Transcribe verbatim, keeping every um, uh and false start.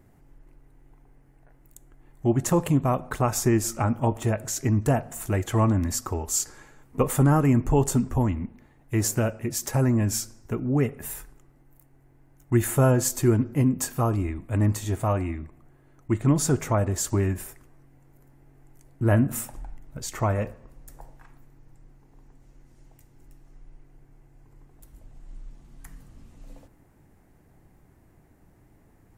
We'll be talking about classes and objects in depth later on in this course, but for now the important point is that it's telling us that width refers to an int value, an integer value. We can also try this with length. Let's try it.